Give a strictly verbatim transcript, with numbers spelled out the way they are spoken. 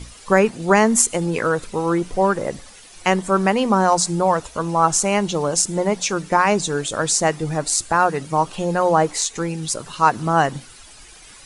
Great rents in the earth were reported, and for many miles north from Los Angeles, miniature geysers are said to have spouted volcano-like streams of hot mud.